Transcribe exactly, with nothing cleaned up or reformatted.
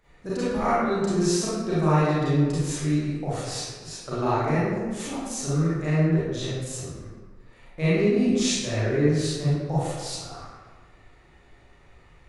The department is subdivided into three offices, Lagan, Flotsam and Jetsam, and in each there is an officer.